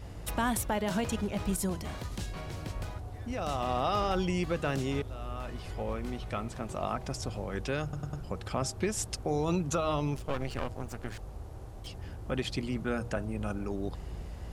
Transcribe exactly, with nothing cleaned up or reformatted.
Spaß bei der heutigen Episode. Ja, liebe Daniela, ich freue mich ganz, ganz arg, dass du heute Podcast bist und ähm, freue mich auf unser Gespräch. Heute ist die liebe Daniela Loh